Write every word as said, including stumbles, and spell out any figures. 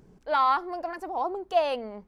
เหรอมึงกำลังจะบอกว่ามึงเก่ง